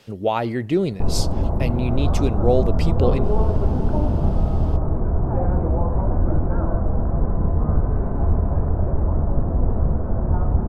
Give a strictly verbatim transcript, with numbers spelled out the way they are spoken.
and why you're doing this. And you need to enroll the people in.